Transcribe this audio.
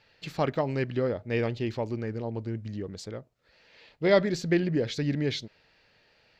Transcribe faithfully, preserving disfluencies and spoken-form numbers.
Ki farkı anlayabiliyor ya. Neyden keyif aldığı, neyden almadığını biliyor mesela. Veya birisi belli bir yaşta, yirmi yaşında